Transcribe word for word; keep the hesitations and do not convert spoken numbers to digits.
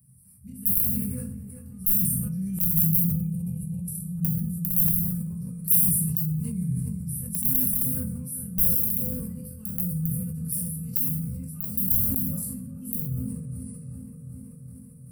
Biz de geldik geldik uzaylı sunucu yüzünden kısa süre için ne gibi? İstatistikler zamanlar konusunda beş otuz ekip var. Fiyatı kısa süre için sadece